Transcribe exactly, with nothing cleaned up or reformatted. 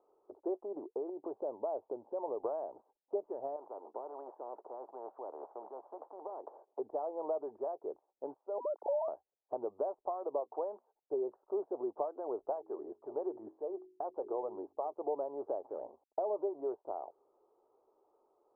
It's fifty to eighty percent less than similar brands. Get your hands on buttery soft cashmere sweaters from just sixty bucks, Italian leather jackets, and so much more. And the best part about Quince? They exclusively partner with factories committed to safe, ethical, and responsible manufacturing. Elevate your style.